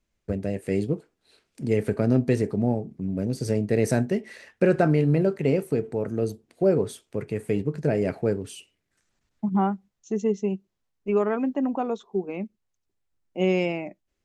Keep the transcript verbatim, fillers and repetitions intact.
cuenta de Facebook. Y ahí fue cuando empecé como, bueno, esto se ve interesante, pero también me lo creé fue por los juegos, porque Facebook traía juegos. Ajá, sí, sí, sí. Digo, realmente nunca los jugué. Eh,